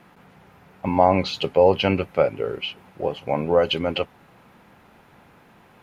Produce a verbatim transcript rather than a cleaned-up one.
Amongst the Belgian defenders was one regiment of